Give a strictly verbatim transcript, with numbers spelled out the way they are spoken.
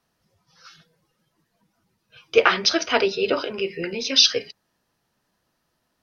Die Anschrift hatte jedoch in gewöhnlicher Schrift.